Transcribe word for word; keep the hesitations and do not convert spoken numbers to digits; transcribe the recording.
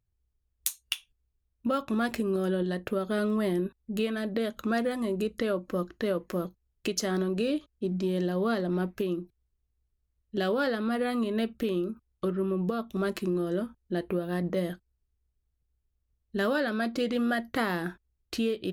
Bok ma kingolo latwoke angwen gin adek ma rangigi te opok te opok kicanogi idye lawala ma pink. Lawala ma rangine pink orumo bok ma kingolo latwoke adek. Lawala matidi matar tye